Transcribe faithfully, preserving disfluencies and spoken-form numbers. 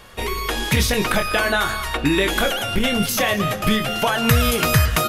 कृष्ण खटाना, लेखक भीमसेन भिवानी।